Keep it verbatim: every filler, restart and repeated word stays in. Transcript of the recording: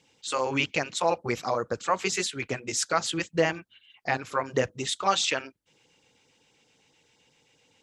So we can talk with our petrophysicists, we can discuss with them, and from that discussion,